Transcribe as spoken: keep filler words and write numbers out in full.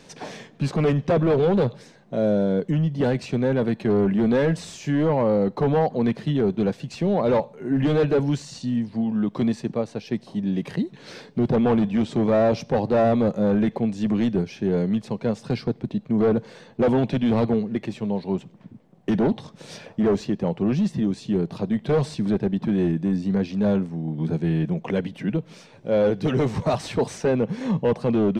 puisqu'on a une table ronde euh, unidirectionnelle avec euh, Lionel sur euh, comment on écrit euh, de la fiction. Alors, Lionel Davoust, si vous ne le connaissez pas, sachez qu'il l'écrit, notamment Les Dieux Sauvages, Port d'âme, euh, Les Contes hybrides chez euh, mille cent quinze, très chouette petite nouvelle, La Volonté du Dragon, Les Questions dangereuses, et d'autres. Il a aussi été anthologiste, il est aussi euh, traducteur. Si vous êtes habitué des, des Imaginales, vous, vous avez donc l'habitude euh, de le voir sur scène en train de, de